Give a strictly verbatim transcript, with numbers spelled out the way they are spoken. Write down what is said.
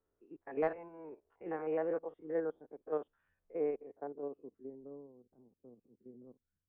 y paliar en, en la medida de lo posible los efectos eh, que están todos sufriendo, estamos todos sufriendo